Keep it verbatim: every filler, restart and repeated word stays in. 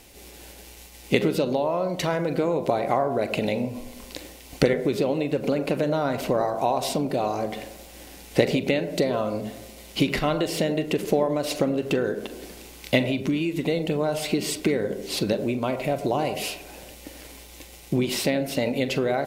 It was a long time ago by our reckoning, but it was only the blink of an eye for our awesome God, that he bent down, he condescended to form us from the dirt, and he breathed into us his spirit so that we might have life. We sense and interact